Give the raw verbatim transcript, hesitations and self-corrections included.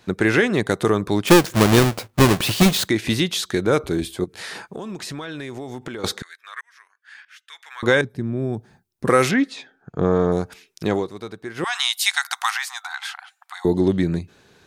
напряжение, которое он получает в момент, ну, ну психическое, физическое, да, то есть вот он максимально его выплескивает наружу, что помогает ему прожить э, вот, вот это переживание и идти как-то по жизни дальше, по его глубинной.